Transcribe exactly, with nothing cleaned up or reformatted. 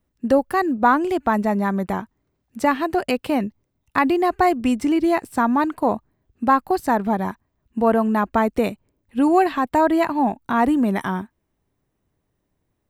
ᱫᱳᱠᱟᱱ ᱵᱟᱝᱞᱮ ᱯᱟᱸᱡᱟ ᱧᱟᱢ ᱮᱫᱟ ᱡᱟᱦᱟᱸ ᱫᱚ ᱮᱠᱷᱮᱱ ᱟᱹᱰᱤ ᱱᱟᱯᱟᱭ ᱵᱤᱡᱽᱞᱤ ᱨᱮᱭᱟᱜ ᱥᱟᱢᱟᱱ ᱠᱚ ᱵᱟᱠᱚ ᱥᱟᱨᱵᱷᱟᱨᱟ ᱵᱚᱨᱚᱝ ᱱᱟᱯᱟᱭ ᱛᱮ ᱨᱩᱣᱟᱹᱲ ᱦᱟᱛᱟᱣ ᱨᱮᱭᱟᱜ ᱦᱚᱸ ᱟᱹᱨᱤ ᱢᱮᱱᱟᱜᱼᱟ ᱾